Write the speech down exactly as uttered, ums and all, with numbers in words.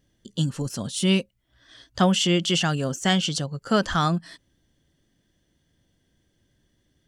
应付所需。同时，至少有三十九个课堂